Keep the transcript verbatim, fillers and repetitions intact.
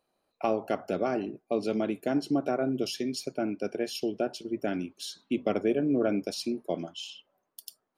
Al capdavall, els americans mataren dos-cents setanta-tres soldats britànics i perderen noranta-cinc homes.